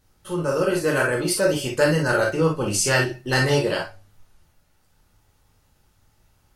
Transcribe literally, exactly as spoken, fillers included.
Fundadores de la revista digital de narrativa policial La Negra.